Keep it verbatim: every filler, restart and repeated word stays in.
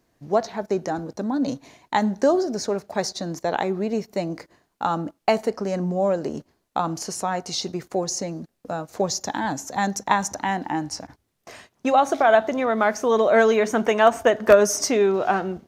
what have they done with the money? And those are the sort of questions that I really think um, ethically and morally um, society should be forcing, uh, forced to ask, and asked and answer. You also brought up in your remarks a little earlier something else that goes to um,